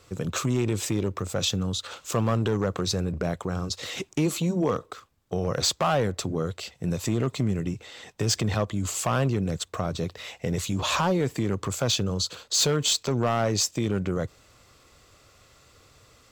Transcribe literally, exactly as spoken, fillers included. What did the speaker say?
and creative theater professionals from underrepresented backgrounds. If you work or aspire to work in the theater community, this can help you find your next project. And if you hire theater professionals, search the Rise Theater Direct.